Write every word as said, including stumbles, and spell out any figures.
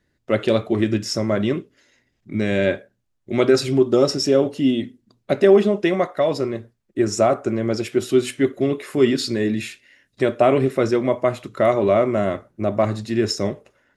para aquela corrida de San Marino, né? Uma dessas mudanças é o que até hoje não tem uma causa, né, exata, né, mas as pessoas especulam que foi isso, né? Eles tentaram refazer alguma parte do carro lá na, na barra de direção